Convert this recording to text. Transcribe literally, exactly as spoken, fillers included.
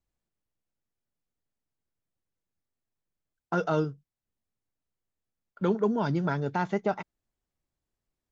Ừ ừ, đúng đúng rồi, nhưng mà người ta sẽ cho